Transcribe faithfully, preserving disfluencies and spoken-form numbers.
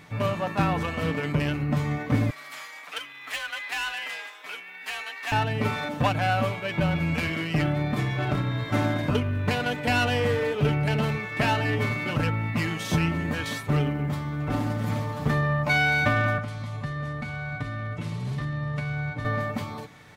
of a thousand other men. Lieutenant Calley, Lieutenant Calley, what have they done to you? Lieutenant Calley, Lieutenant Calley, we'll help you see this through.